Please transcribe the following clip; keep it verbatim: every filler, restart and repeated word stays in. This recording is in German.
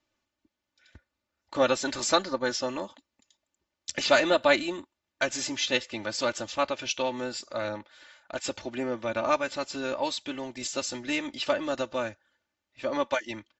Guck mal, das Interessante dabei ist auch noch, ich war immer bei ihm, als es ihm schlecht ging. Weißt du, als sein Vater verstorben ist, ähm, als er Probleme bei der Arbeit hatte, Ausbildung, dies, das im Leben. Ich war immer dabei. Ich war immer bei ihm.